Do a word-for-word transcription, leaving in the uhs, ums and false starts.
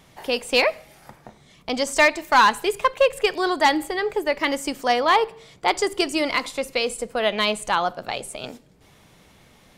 cupcakes here and just start to frost. These cupcakes get a little dense in them because they're kind of souffle-like. That just gives you an extra space to put a nice dollop of icing.